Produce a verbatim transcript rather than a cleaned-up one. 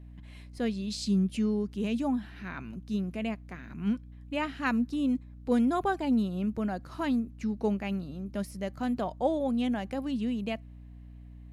所以神就佢係用鹹見嘅呢咁，呢鹹見本腦包嘅人，本來看主公嘅人，都是在看到哦，原來佢會有一粒